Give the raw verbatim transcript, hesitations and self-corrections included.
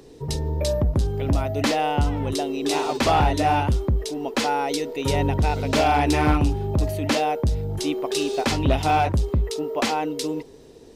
Kalmado lang, walang inaabala, kumakayod kaya nakakaganang magsulat, di pakita ang lahat kung paano dumi